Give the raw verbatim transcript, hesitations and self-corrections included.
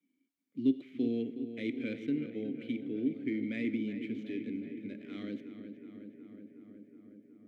look for a person or people who may be interested and, and are as